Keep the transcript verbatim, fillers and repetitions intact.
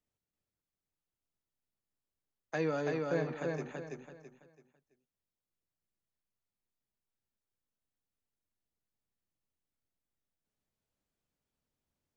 ايوه ايوه فاهم الحته دي.